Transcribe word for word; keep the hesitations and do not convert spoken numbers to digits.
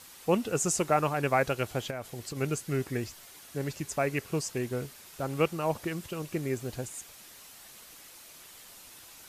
Und es ist sogar noch eine weitere Verschärfung, zumindest möglich, nämlich die zwei G Plus Regel. Dann würden auch Geimpfte und Genesene Tests